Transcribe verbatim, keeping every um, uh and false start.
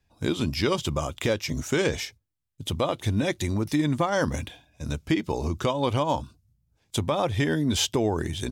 isn't just about catching fish. It's about connecting with the environment and the people who call it home. It's about hearing the stories and